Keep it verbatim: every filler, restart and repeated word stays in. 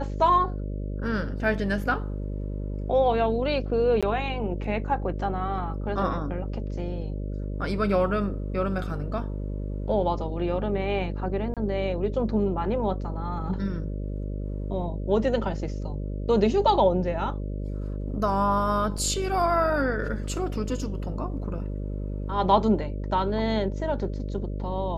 어? 응, 잘 지냈어? 어, 야, 우리 그 여행 계획할 거 있잖아. 어, 그래서 어. 연락했지. 아, 이번 여름, 여름에 가는 거? 어, 맞아. 우리 여름에 가기로 했는데, 우리 좀 돈 많이 모았잖아. 응. 어, 어디든 갈 수 있어. 너 근데 휴가가 언제야? 나 칠월, 칠월 둘째 주부터인가? 그래. 아, 나도인데. 나는 칠월 둘째 주부터